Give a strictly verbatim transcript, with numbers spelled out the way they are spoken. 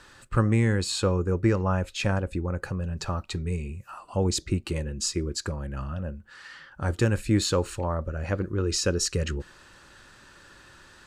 premieres, so there'll be a live chat if you want to come in and talk to me. I'll always peek in and see what's going on. And I've done a few so far, but I haven't really set a schedule.